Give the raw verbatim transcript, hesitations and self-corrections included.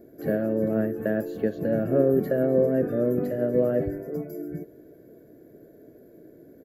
Hotel life, that's just a hotel life, hotel life.